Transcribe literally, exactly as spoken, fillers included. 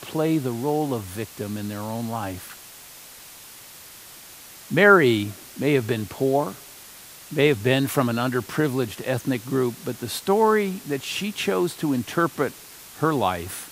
play the role of victim in their own life. Mary may have been poor, may have been from an underprivileged ethnic group, but the story that she chose to interpret her life